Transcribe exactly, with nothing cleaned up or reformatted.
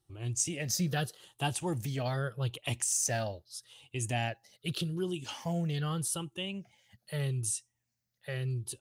And see, and see, that's that's where V R like excels, is that it can really hone in on something and and